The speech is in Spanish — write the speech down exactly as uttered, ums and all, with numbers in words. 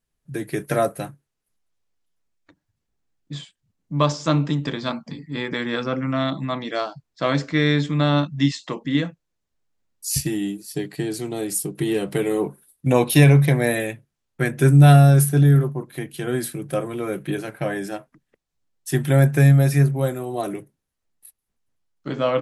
¿De qué trata? Es bastante interesante. Eh, deberías darle una, una mirada. ¿Sabes qué es una distopía? Sí, sé que es una distopía, pero no quiero que me cuentes nada de este libro porque quiero disfrutármelo de pies a cabeza. Simplemente dime si es bueno o malo. Pues la